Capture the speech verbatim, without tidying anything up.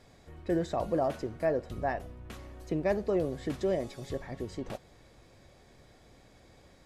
这就少不了井盖的存在了。井盖的作用是遮掩城市排水系统。